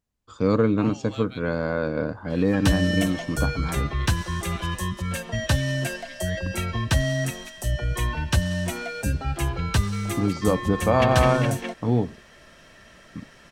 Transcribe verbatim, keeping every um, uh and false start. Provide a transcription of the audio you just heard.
الخيار اللي انا اسافر آه، حاليا يعني ايه مش متاح معايا. بالظبط فا هو